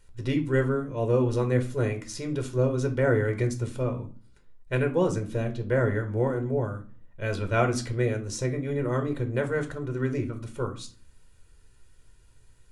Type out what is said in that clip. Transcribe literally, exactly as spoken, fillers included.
The deep river, although it was on their flank, seemed to flow as a barrier against the foe. And it was, in fact, a barrier more and more, as without its command the Second Union Army could never have come to the relief of the First.